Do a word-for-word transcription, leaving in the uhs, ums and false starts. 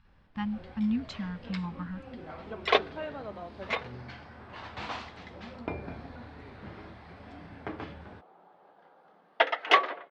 Then a new terror came over her.